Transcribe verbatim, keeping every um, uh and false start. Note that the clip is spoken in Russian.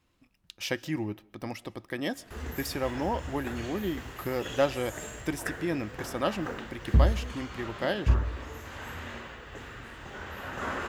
шокируют, потому что под конец ты все равно волей-неволей к даже второстепенным персонажам прикипаешь, к ним привыкаешь.